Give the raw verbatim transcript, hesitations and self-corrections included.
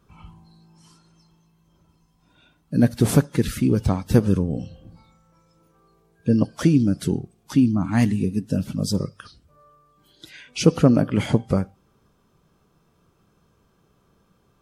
انك تفكر فيه وتعتبره، لانه قيمته قيمة عالية جدا في نظرك. شكرا من اجل حبك،